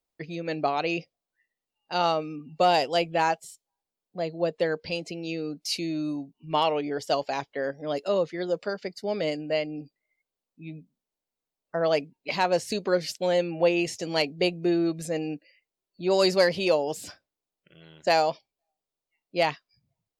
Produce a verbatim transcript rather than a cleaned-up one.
human body. Um, but like, that's like what they're painting you to model yourself after. You're like, oh, if you're the perfect woman, then you are like, have a super slim waist and like big boobs and you always wear heels. Mm. So yeah.